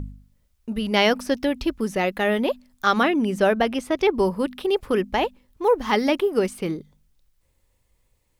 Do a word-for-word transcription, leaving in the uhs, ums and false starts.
বিনায়ক চতুৰ্থী পূজাৰ কাৰণে আমাৰ নিজৰ বাগিচাতে বহুতখিনি ফুল পাই মোৰ ভাল লাগি গৈছিল।